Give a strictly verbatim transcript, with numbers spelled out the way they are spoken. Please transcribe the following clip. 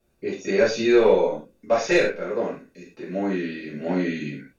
este, ha sido, va a ser, perdón, este, muy, muy